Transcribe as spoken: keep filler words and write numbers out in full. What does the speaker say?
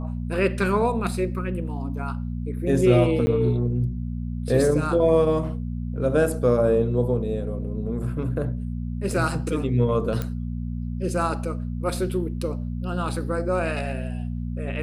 retro ma sempre di moda e quindi esatto, non... è un po' la Vespa è il nuovo nero, non, non... esatto, di moda. Esatto, va su tutto. No, no, su quello è, è